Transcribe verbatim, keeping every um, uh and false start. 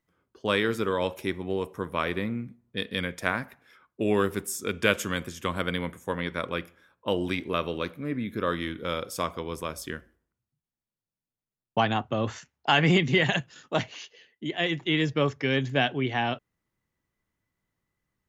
players that are all capable of providing in attack, or if it's a detriment that you don't have anyone performing at that like elite level, like maybe you could argue uh, Saka was last year. Why not both? I mean, yeah, like it, it is both good that we have